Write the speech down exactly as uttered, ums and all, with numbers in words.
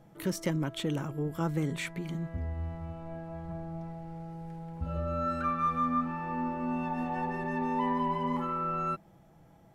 Christian Macellaro Ravel spielen.